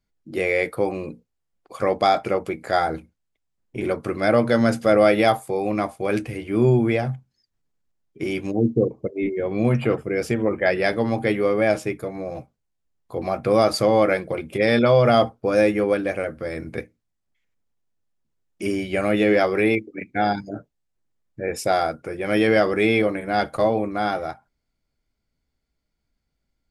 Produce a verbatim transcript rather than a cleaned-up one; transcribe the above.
Llegué con ropa tropical y lo primero que me esperó allá fue una fuerte lluvia y mucho frío, mucho frío, sí, porque allá como que llueve así como, como a todas horas, en cualquier hora puede llover de repente. Y yo no llevé abrigo ni nada, exacto, yo no llevé abrigo ni nada, con nada.